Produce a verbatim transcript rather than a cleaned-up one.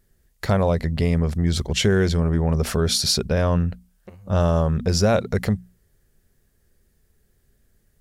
kind of like a game of musical chairs. You want to be one of the first to sit down. Um, is that a com-